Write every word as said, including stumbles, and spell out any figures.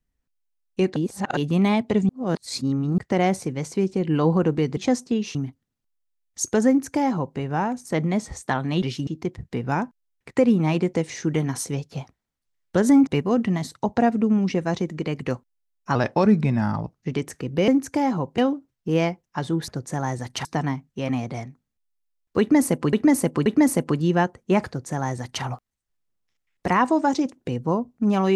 Je to jediné první příjmení, které si ve světě dlouhodobě drží častějšími. Z plzeňského piva se dnes stal nejdržší typ piva, který najdete všude na světě. Plzeň pivo dnes opravdu může vařit kdekdo. Ale originál vždycky plzeňského pil je a zůstane celé začastane jen jeden. Pojďme se, pojďme se, pojďme se podívat, jak to celé začalo. Právo vařit pivo mělo